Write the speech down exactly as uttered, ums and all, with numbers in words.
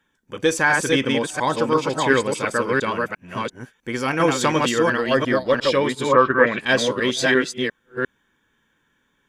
But this has to be the most controversial tier list I've ever done, because I know some of you are going to argue what shows deserve to go in S or A series.